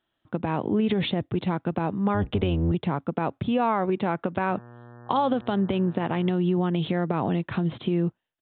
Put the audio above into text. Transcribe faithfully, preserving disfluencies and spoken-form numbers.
about leadership, we talk about marketing, we talk about P R, we talk about all the fun things that I know you want to hear about when it comes to